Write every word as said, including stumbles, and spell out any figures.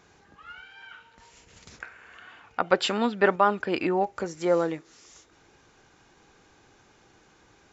а почему сбербанка и okko сделали